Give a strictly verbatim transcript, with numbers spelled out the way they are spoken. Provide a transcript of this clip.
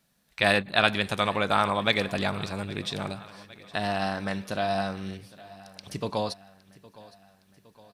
che era diventata napoletana, vabbè che era italiano, mi sa, nell'originale. Eh, mentre, mm, tipo cosa.